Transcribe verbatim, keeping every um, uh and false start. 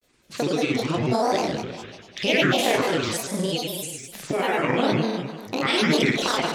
Here is needs for one, and I need